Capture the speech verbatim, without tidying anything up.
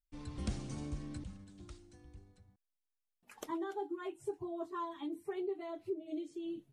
Another great supporter and friend of our community